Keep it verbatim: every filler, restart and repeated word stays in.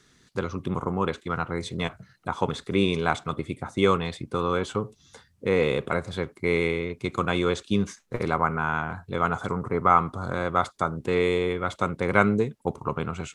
de los últimos rumores que iban a rediseñar la home screen, las notificaciones y todo eso, eh, parece ser que, que con iOS quince la van a, le van a hacer un revamp eh, bastante, bastante grande, o por lo menos eso